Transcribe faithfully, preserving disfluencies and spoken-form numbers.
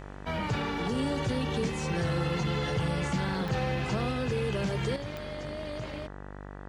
We'll take it slow, I guess I'll call it a day.